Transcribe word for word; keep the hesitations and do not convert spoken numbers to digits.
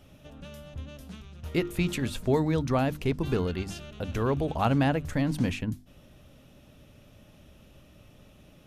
It features four-wheel drive capabilities, a durable automatic transmission,